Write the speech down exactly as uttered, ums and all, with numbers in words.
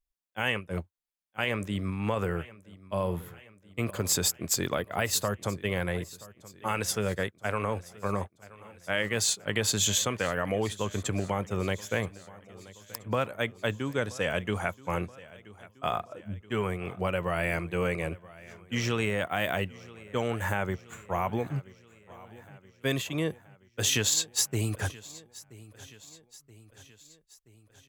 I am the I am the mother of inconsistency. Like I start something and I honestly like I, I don't know. I don't know. I guess I guess it's just something like I'm always looking to move on to the next thing. But I, I do gotta say I do have fun uh, doing whatever I am doing, and usually I, I don't have a problem finishing it. It's just staying consistent.